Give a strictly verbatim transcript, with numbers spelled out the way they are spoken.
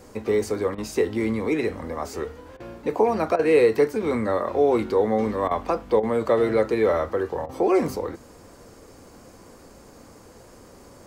ペースト状にして牛乳を入れて飲んでます。でこの中で鉄分が多いと思うのはパッと思い浮かべるだけではやっぱりこのほうれん草です。